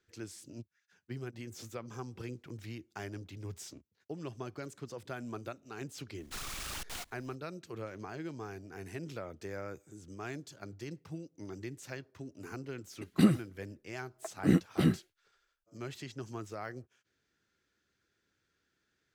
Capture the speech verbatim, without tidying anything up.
Listen, wie man die in Zusammenhang bringt und wie einem die nutzen. Um nochmal ganz kurz auf deinen Mandanten einzugehen. Ein Mandant oder im Allgemeinen ein Händler, der meint, an den Punkten, an den Zeitpunkten handeln zu können, wenn er Zeit hat, möchte ich nochmal sagen,